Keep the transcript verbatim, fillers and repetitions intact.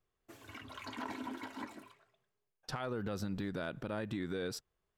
Tyler doesn't do that, but I do this.